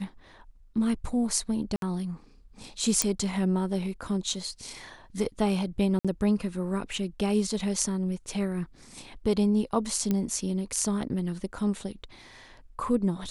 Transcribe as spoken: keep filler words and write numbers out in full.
"My poor sweet darling," she said to her mother, who, conscious that they had been on the brink of a rupture, gazed at her son with terror, but in the obstinacy and excitement of the conflict could not